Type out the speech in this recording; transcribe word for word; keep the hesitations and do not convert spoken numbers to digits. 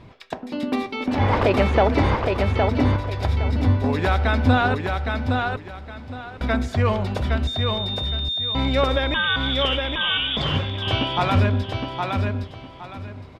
Taking selfies, taking selfies, taking selfies. Voy a cantar, voy a cantar, voy a cantar. Canción, canción, canción. Niño de mí, niño de mí. A la red, a la red.